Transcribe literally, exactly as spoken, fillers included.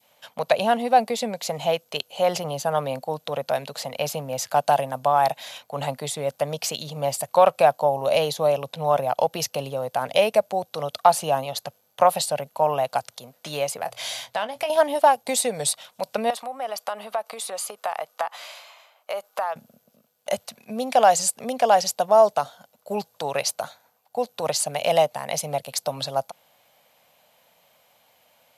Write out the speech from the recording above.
Mutta ihan hyvän kysymyksen heitti Helsingin Sanomien kulttuuritoimituksen esimies Katarina Baer, kun hän kysyi, että miksi ihmeessä korkeakoulu ei suojellut nuoria opiskelijoitaan eikä puuttunut asiaan, josta professorikollegatkin tiesivät. Tämä on ehkä ihan hyvä kysymys, mutta myös mun mielestä on hyvä kysyä sitä, että, että, että minkälaisesta, minkälaisesta valtakulttuurista kulttuurissa me eletään esimerkiksi tuommoisella